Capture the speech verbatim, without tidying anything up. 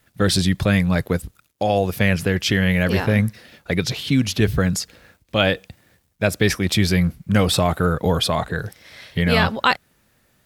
versus you playing like with all the fans there cheering and everything. Yeah. Like it's a huge difference, but that's basically choosing no soccer or soccer, you know? Yeah. Well, I,